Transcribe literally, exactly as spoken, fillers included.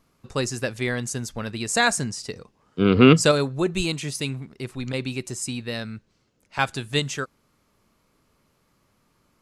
places that Viren sends one of the assassins to. Mm-hmm. So it would be interesting if we maybe get to see them have to venture